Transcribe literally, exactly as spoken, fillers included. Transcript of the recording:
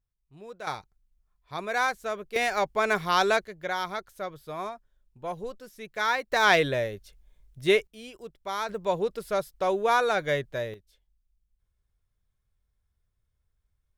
मुदा, हमरासभकेँ अपन हालक ग्राहकसभसँ बहुत सिकाइति आयल अछि जे ई उत्पाद बहुत सस्तौआ लगैत अछि।